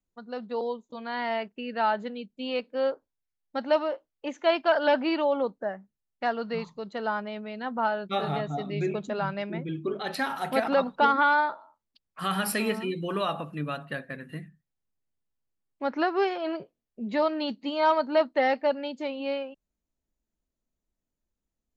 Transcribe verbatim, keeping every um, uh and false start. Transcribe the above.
मतलब जो सुना है कि राजनीति एक, मतलब इसका एक अलग ही रोल होता है, कह लो, देश हाँ को चलाने में ना, भारत हाँ हाँ जैसे हाँ, देश को चलाने बिल्कुल में। बिल्कुल। अच्छा, क्या मतलब आपको। कहाँ। हाँ हाँ, सही है सही हाँ, है, बोलो आप अपनी बात क्या कह रहे थे। मतलब इन जो नीतियां मतलब तय करनी चाहिए,